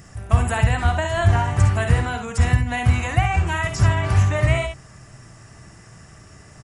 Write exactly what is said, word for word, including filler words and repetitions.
Und seid immer bereit, hört immer gut hin, wenn die Gelegenheit scheint.